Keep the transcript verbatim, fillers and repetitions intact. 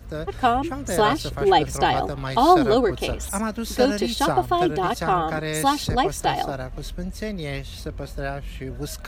com slash lifestyle, all lowercase. Go to shopify dot com slash lifestyle.